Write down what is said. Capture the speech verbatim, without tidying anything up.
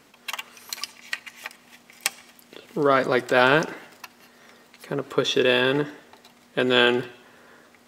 Right like that. Kind of push it in, and then